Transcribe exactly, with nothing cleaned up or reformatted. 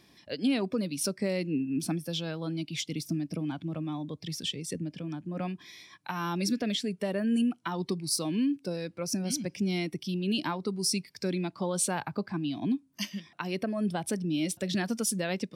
Nie je úplne vysoké, sa mi zdá, že len nejakých štyristo metrov nad morom alebo tristošesťdesiat metrov nad morom. A my sme tam išli terénnym autobusom, to je prosím vás mm. pekne taký mini autobusík, ktorý má kolesa ako kamión a je tam len dvadsať miest, takže na toto si dávajte